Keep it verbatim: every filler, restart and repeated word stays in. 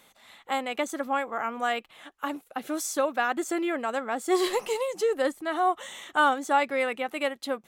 And it gets to the point where I'm like, I'm, I feel so bad to send you another message. Can you do this now? Um, so I agree. Like, you have to get it to a